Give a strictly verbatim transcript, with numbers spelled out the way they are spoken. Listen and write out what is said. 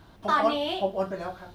ตอนนี้ผมโอนไปแล้วครับ